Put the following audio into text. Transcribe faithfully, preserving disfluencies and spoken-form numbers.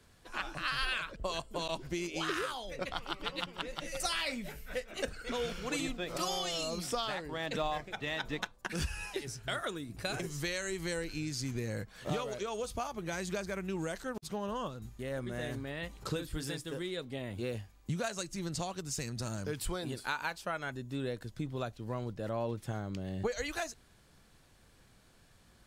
Oh, B E. Wow. Safe. Oh, what are you doing? Uh, I'm sorry. Zach Randolph, Dan Dick. It's early, cuz. Very, very easy there. All yo, right. yo, what's poppin', guys? You guys got a new record? What's going on? Yeah, Everything, man. man. Clips presents the re-up gang. Yeah. You guys like to even talk at the same time. They're twins. Yeah, I, I try not to do that because people like to run with that all the time, man. Wait, are you guys...